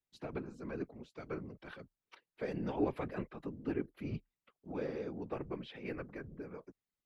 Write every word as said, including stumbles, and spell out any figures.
مستقبل الزمالك ومستقبل المنتخب، فان هو فجاه انت تتضرب فيه وضربه مش هينه بجد